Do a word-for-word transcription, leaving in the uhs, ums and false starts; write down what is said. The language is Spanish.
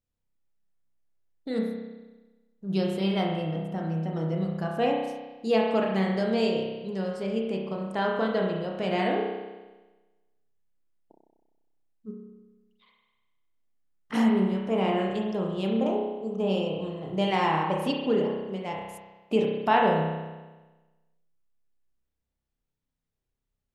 Mm, Yo soy las mismas, también tomándome un café y acordándome, no sé si te he contado cuando a mí me operaron. A mí me operaron en noviembre de, una- de la vesícula, me la extirparon.